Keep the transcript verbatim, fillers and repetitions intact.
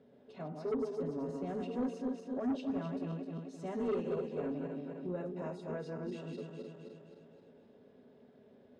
Councils in Los Angeles, Orange County, San Diego County who have passed resolutions